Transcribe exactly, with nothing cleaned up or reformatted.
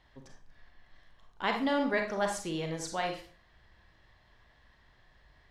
I've known Rick Gillespie and his wife